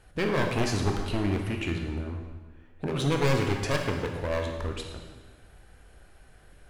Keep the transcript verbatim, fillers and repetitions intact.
They were all cases with peculiar features in them, and it was never as a detective that Quarles approached them.